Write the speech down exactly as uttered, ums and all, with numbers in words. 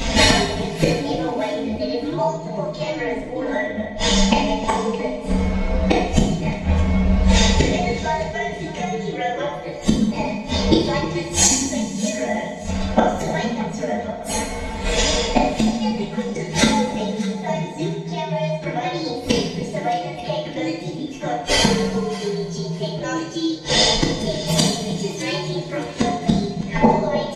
Give away with multiple cameras all over. And it's it's like fancy coach robots. It's like this fake mirrors of the finance robots. They could just tell me that Zoom cameras providing safe surveillance capability. It's got technology, which is ranging from